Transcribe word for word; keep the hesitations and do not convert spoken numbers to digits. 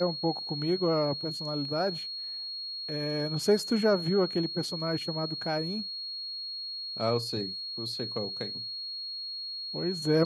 um pouco comigo a personalidade. É, não sei se tu já viu aquele personagem chamado Caim. Ah, eu sei. Eu sei qual é o Caim. Pois é,